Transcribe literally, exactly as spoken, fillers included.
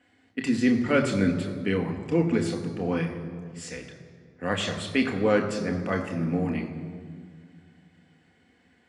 "It is impertinent, Bill, and thoughtless of the boy," he said, "for I shall speak a word to them both in the morning."